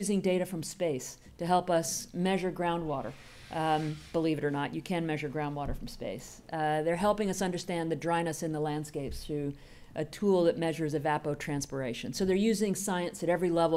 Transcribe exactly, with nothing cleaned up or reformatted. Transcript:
using data from space to help us measure groundwater. Um, believe it or not, you can measure groundwater from space. Uh, they're helping us understand the dryness in the landscapes through a tool that measures evapotranspiration. So they're using science at every level